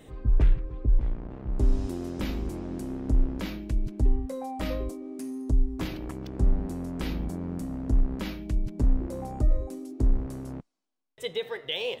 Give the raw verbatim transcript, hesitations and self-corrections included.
It's a different dance.